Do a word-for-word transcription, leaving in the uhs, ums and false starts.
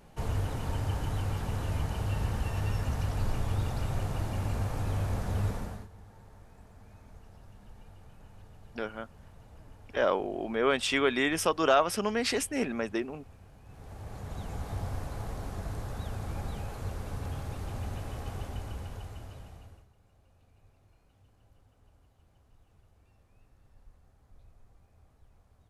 Aham. É, o, o meu antigo ali, ele só durava se eu não mexesse nele, mas daí não.